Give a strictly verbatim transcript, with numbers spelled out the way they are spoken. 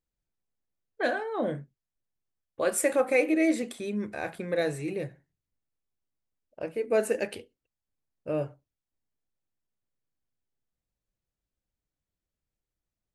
Não, pode ser qualquer igreja aqui, aqui em Brasília. Aqui pode ser, aqui. Ó,